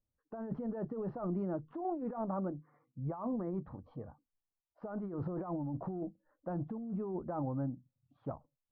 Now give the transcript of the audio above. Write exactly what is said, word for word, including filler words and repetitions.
但是现在这位上帝呢，终于让他们扬眉吐气了。上帝有时候让我们哭，但终究让我们笑。